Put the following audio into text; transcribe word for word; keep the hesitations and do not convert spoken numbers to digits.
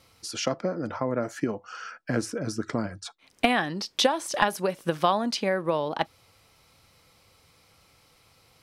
the shopper, and how would I feel as, as the client? And just as with the volunteer role at